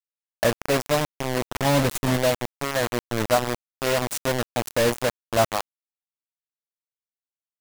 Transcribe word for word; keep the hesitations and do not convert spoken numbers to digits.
Elle présente une grande similarité avec les variétés anciennes françaises, Lara.